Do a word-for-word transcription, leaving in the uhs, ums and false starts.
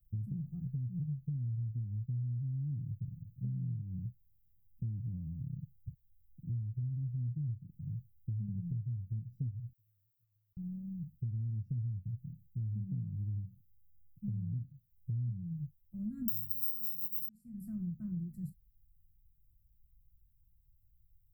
这个发手速度快的话，就能分分钟用一下，因为这个永通都是电子的嘛，就是这个线上系系统，嗯，这都是线上付费，就是过了就给你转一下。嗯，哦，那你就是如果是线上办理这。